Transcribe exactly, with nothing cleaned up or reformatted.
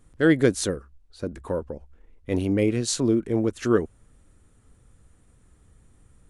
"Very good, sir," said the corporal, and he made his salute and withdrew.